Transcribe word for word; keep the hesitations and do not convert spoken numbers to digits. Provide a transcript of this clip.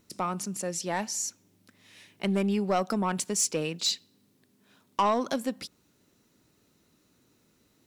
responds and says yes. And then you welcome onto the stage all of the people